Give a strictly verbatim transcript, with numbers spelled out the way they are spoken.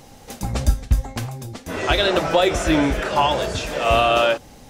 I got into bikes in college. Uh,